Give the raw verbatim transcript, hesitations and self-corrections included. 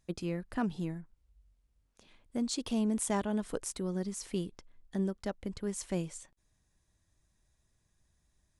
My dear, come here." Then she came and sat on a footstool at his feet and looked up into his face.